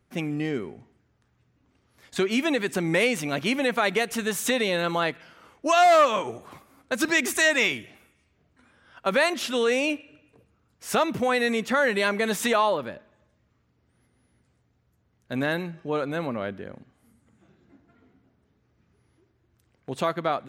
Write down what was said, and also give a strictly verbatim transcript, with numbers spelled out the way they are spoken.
Nothing new. So even if it's amazing, like even if I get to this city and I'm like, whoa, that's a big city. Eventually, some point in eternity, I'm going to see all of it. And then what, and then what do I do? We'll talk about